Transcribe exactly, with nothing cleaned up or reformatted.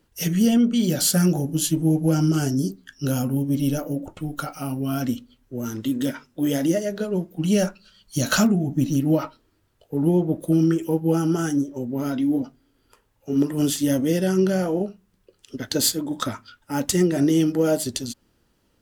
Ebyembi yasanga obuzibu obw'amaanyi ng'aluubirira okutuuka awaali Wandiga gwe yali ayagala okulya yakaluubirirwa olw'obukuumi obw'amaanyi obwaliwo. Omulunzi yabeeranga awo nga taseguka ate nga n'embwa ze